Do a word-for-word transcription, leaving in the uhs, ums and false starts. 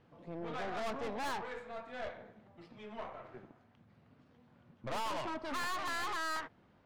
Bravo!